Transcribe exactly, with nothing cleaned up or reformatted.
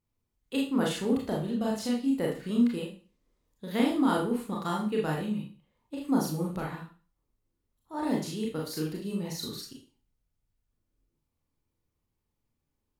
ایک مشہور تمل بادشاہ کی تدفین کے غیر معروف مقام کے بارے میں ایک مضمون پڑھا اور عجیب افسردگی محسوس کی۔